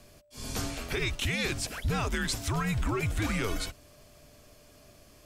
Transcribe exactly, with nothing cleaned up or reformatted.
Hey kids, now there's three great videos.